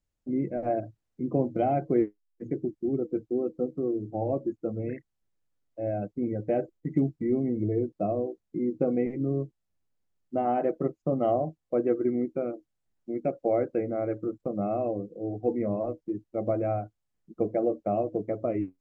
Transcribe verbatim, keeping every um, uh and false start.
e, é, encontrar, conhecer cultura, pessoas, tanto hobbies também, é, assim, até assistir um filme em inglês e tal, e também no, na área profissional, pode abrir muita, muita porta aí na área profissional, ou home office, trabalhar em qualquer local, qualquer país.